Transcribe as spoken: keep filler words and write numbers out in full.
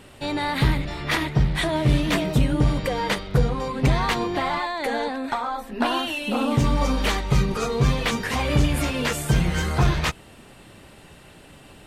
In a hot, hot hurry, you gotta go now, back up off me. Oh, got them going crazy.